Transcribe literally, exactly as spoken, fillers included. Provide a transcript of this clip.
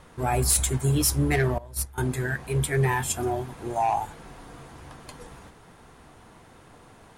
rights to these minerals under international law.